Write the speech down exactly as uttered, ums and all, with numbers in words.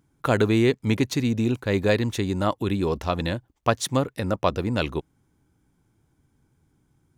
കടുവയെ മികച്ച രീതിയിൽ കൈകാര്യം ചെയ്യുന്ന ഒരു യോദ്ധാവിന് പച്മർ എന്ന പദവി നൽകും.